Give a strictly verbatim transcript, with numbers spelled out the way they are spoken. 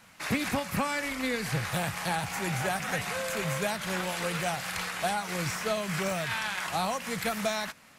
People party music. That's exactly, that's exactly what we got. That was so good. I hope you come back.